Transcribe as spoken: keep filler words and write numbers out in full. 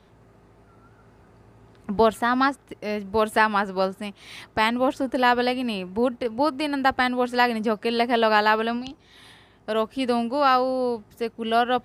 ବର୍ଷା ମାସ ବର୍ଷା ମାସ ବୋଲସି ପାନ୍ ବର୍ଷୁଥିଲା ବେଲେ କି ନି ବହୁତ ବହୁତ ଦିନ ଏନ୍ତା ପାନ୍ ବର୍ଷଲା କି ନି ଝକେର୍ ଲେଖା ଲଗାଲା ବେଲେ ମୁଇଁ ରଖି ଦଉଁଗୁ ଆଉ ସେ କୁଲର୍ର